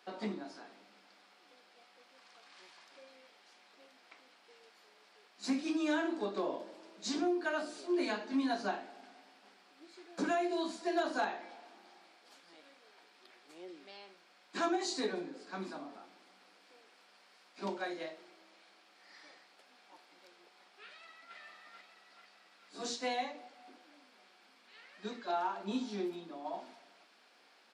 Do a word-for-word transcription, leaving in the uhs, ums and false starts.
やってみなさい。責任あることを自分から進んでやってみなさい。プライドを捨てなさい。試してるんです、神様が教会で。そしてルカにじゅうにの